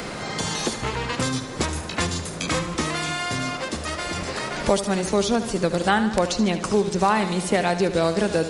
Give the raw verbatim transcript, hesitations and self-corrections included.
Poštovani slušalci, dobar dan. Počinje Klub dva, emisija Radio Beograda